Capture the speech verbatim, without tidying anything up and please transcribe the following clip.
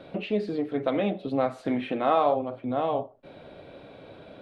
Não tinha esses enfrentamentos na semifinal, na final?